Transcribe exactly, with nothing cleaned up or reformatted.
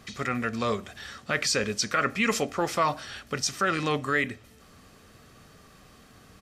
you put it under load. Like I said, it's got a beautiful profile, but it's a fairly low grade